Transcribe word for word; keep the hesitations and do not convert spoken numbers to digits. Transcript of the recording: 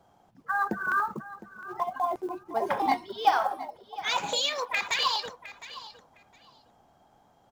Você sabia? Aqui o papai